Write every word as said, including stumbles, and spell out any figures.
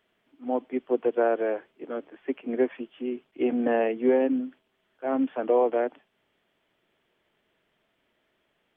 more people that are, uh, you know, seeking refugee in uh, U N camps and all that.